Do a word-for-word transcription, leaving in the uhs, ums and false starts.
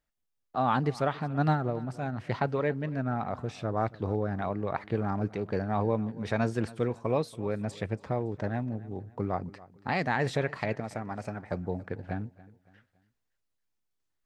اه عندي بصراحة ان انا لو مثلا في حد قريب مني انا اخش ابعت له هو، يعني اقول له احكي له انا عملت ايه وكده. انا هو م- مش هنزل ستوري وخلاص والناس شافتها وتمام وكله عدى. عادي عايز اشارك حياتي مثلا مع ناس انا بحبهم كده، فاهم؟